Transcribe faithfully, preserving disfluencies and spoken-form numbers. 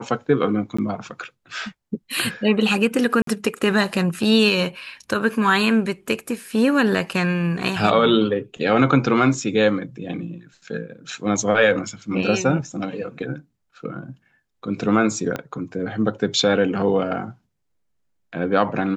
بعرف اكتب قبل ما اكون بعرف اقرا. طيب الحاجات اللي كنت بتكتبها كان في توبيك معين بتكتب فيه ولا كان اي حاجة؟ هقول لك يعني انا كنت رومانسي جامد يعني في, في وانا صغير مثلا في المدرسه ايه. في ثانويه وكده. فكنت رومانسي بقى، كنت بحب اكتب شعر اللي هو آه، بيعبر عن